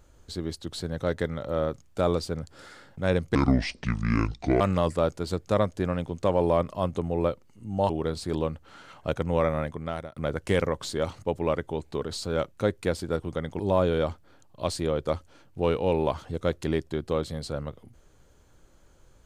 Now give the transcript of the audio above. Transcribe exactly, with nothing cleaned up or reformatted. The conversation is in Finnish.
sivistyksen ja kaiken äh, tällaisen näiden peruskivien kannalta, että se Tarantino niin kuin tavallaan antoi mulle mahdollisuuden silloin aika nuorena niin kuin nähdä näitä kerroksia populaarikulttuurissa ja kaikkea sitä, kuinka niin kuin laajoja asioita voi olla ja kaikki liittyy toisiinsa. Ja mä